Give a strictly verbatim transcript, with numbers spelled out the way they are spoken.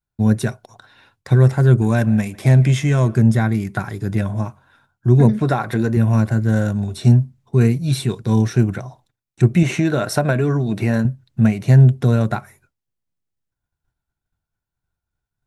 跟我讲过，他说他在国外每天必须要跟家里打一个电话，如果不嗯，打这个电话，他的母亲会一宿都睡不着，就必须的，三百六十五天每天都要打一个。